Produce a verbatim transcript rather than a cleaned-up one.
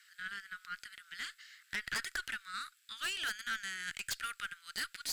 அதனால அதை நான் மாற்ற விரும்பலை. அண்ட் அதுக்கப்புறமா ஆயில் வந்து நான் எக்ஸ்ப்ளோர் பண்ணும்போது புதுசு